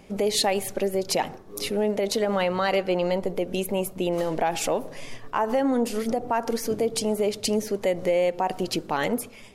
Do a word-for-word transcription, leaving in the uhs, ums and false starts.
de șaisprezece ani și unul dintre cele mai mari evenimente de business din Brașov. Avem în jur de patru sute cincizeci - cinci sute de participanți